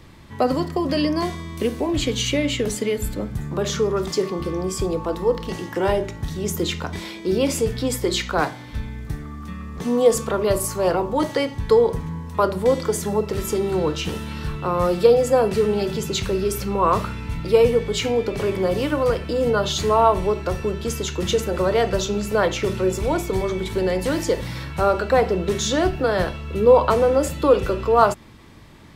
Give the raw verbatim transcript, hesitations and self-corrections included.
Подводка удалена при помощи очищающего средства. Большую роль в технике нанесения подводки играет кисточка. И если кисточка не справляется со своей работой, то подводка смотрится не очень. Я не знаю, где у меня кисточка есть мак. Я ее почему-то проигнорировала и нашла вот такую кисточку. Честно говоря, даже не знаю, чье производство. Может быть, вы найдете. Какая-то бюджетная, но она настолько классная.